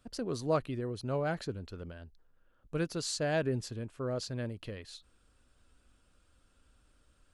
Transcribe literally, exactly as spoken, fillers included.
Perhaps it was lucky there was no accident to the men, but it's a sad incident for us in any case.